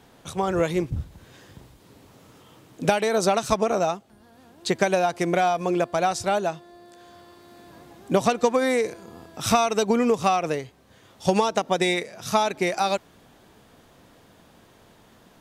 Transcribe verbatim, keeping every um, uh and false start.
رحمان رحیم دا ډیره زړه خبره ده چې کله دا کیمرا موږ له پلاس راله نو خلکو به ښار د ګلونو ښار دی خو ما ته په دې ښار کې هغه